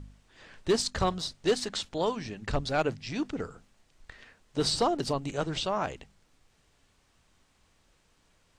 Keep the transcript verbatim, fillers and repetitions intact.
This comes, this explosion comes out of Jupiter. The sun is on the other side.